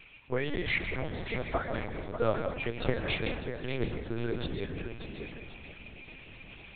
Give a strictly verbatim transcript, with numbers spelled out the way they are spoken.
唯一使用是反应的军舰是英语自己。